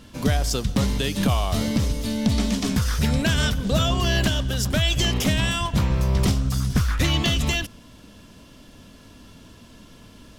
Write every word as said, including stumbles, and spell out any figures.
Grass a birthday card. Not blowing up his bank account.